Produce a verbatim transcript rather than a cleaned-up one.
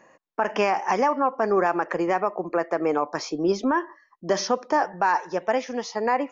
Perquè allà on el panorama cridava completament al pessimisme, de sobte va i apareix un escenari